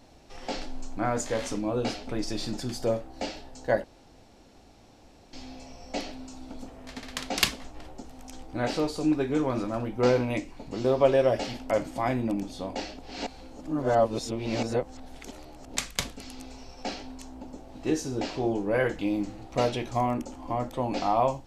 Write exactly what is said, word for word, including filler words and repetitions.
Now it's got some other PlayStation two stuff. Got, and I saw some of the good ones, and I'm regretting it. But little by little, I keep I'm finding them. So I'm gonna wrap the souvenirs up. This is a cool rare game, Project Hawthorne Owl.